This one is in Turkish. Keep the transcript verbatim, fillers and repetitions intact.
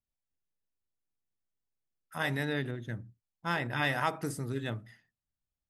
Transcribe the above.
Aynen öyle hocam. Aynen, aynen haklısınız hocam.